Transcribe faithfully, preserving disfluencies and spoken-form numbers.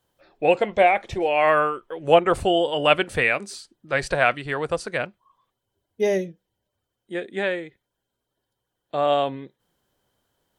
Welcome back to our wonderful eleven fans. Nice to have you here with us again. Yay. Y- yay. Um,